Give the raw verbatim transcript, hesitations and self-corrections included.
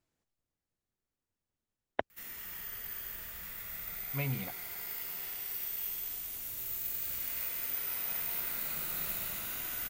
ไม่มีละ